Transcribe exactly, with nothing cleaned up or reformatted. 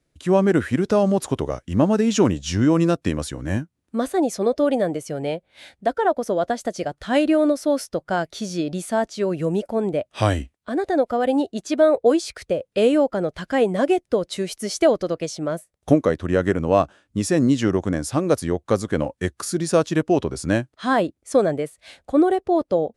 極めるフィルターを持つことが今まで以上に重要になっていますよね。まさにその通りなんですよね。だからこそ私たちが大量のソースとか記事、リサーチを読み込んで、はい、あなたの代わりに一番美味しくて栄養価の高いナゲットを抽出してお届けします。今回取り上げるのはにせんにじゅうろくねんさんがつよっか付の X リサーチレポートですね。はい、そうなんです。このレポート、